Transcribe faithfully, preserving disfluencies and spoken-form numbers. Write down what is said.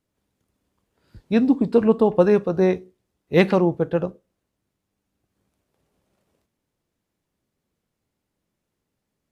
ఎందుకు ఇతరులతో పదే పదే ఏకరువు పెట్టడం?